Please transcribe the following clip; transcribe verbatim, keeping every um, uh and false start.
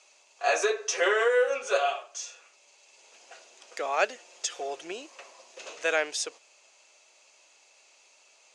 As it turns out, God told me that I'm supposed